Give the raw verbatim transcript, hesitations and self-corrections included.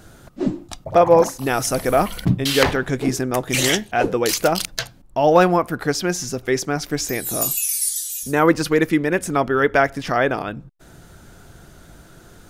Bubbles. Now suck it up. Inject our cookies and milk in here. Add the white stuff. All I want for Christmas is a face mask for Santa. Now we just wait a few minutes and I'll be right back to try it on.